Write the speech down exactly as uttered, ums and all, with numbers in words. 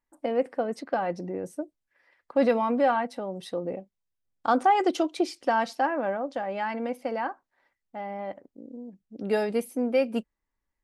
Evet, kauçuk ağacı diyorsun. Kocaman bir ağaç olmuş oluyor. Antalya'da çok çeşitli ağaçlar var Olcay. Yani mesela, eee, ımm, gövdesinde dik